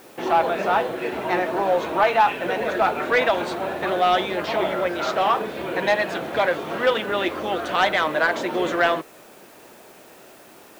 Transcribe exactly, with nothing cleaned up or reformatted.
Side by side, and it rolls right up, and then it's got cradles that allow you and show you when you stop, and then it's got a really, really cool tie down that actually goes around.